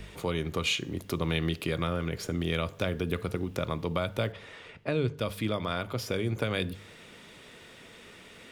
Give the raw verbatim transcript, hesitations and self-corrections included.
forintos, mit tudom én mikért, nem emlékszem miért adták, de gyakorlatilag utána dobálták. Előtte a Fila márka szerintem egy